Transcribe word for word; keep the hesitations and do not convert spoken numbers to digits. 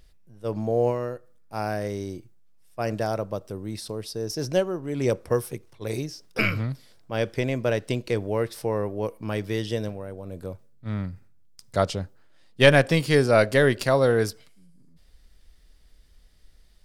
the more I find out about the resources. It's never really a perfect place, mm-hmm. my opinion, but I think it works for what my vision and where I want to go. Mm. Gotcha. Yeah, and I think his uh, Gary Keller is